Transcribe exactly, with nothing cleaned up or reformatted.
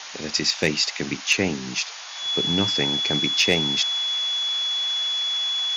that is faced can be changed, but nothing can be changed.